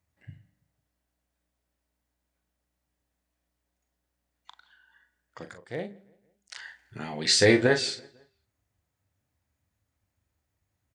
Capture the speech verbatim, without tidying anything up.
Click OK. Now we save this.